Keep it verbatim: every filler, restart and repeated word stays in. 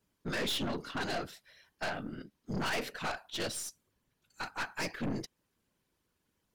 emotional kind of um, knife cut. Just I, I couldn't